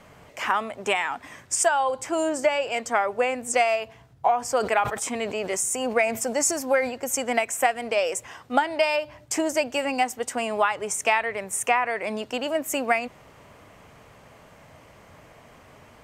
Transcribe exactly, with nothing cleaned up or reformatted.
come down. So Tuesday into our Wednesday, also a good opportunity to see rain. So this is where you can see the next seven days. Monday, Tuesday giving us between widely scattered and scattered, and you can even see rain